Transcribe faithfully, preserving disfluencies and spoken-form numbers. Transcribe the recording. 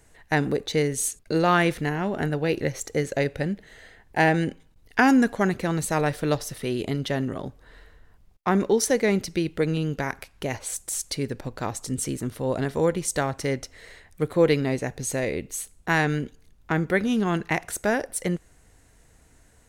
um, which is live now and the waitlist is open, um, and the Chronic Illness Ally philosophy in general. I'm also going to be bringing back guests to the podcast in season four, and I've already started recording those episodes. Um, I'm bringing on experts in